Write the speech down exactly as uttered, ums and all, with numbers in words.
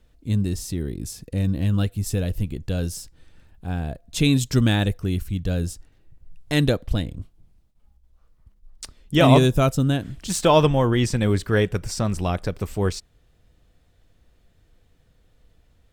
in this series. And and like you said, I think it does uh, change dramatically if he does end up playing. Yeah. Any all, other thoughts on that? Just all the more reason it was great that the Suns locked up the four